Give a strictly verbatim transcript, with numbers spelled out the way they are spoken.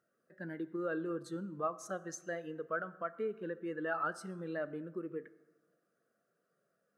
நடிப்பு அல்லு அர்ஜுன் பாக்ஸ் ஆஃபீஸில் இந்த படம் பட்டையை கிளப்பியதில் ஆச்சரியம் இல்லை அப்படின்னு குறிப்பிட்டு